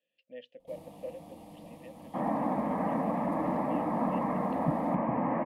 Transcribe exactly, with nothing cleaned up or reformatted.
Nesta quarta-feira, pelo Presidente,